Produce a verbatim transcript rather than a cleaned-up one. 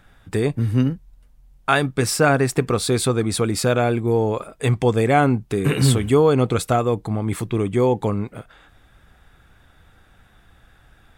uh-huh. a empezar este proceso de visualizar algo empoderante. Soy yo en otro estado como mi futuro yo, con